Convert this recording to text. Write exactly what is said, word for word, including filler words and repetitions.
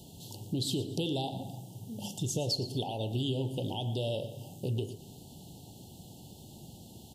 مسيو طلع اختصاصه في العربية وكان عدى الدكتور